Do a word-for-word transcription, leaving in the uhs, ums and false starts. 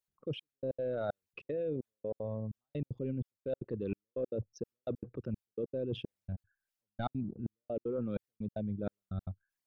או שזה ההרכב, או מה היינו יכולים לשפר כדי לא לאבד פה את הנקודות האלה, שאומנם לא עלו לנו יותר מדי בגלל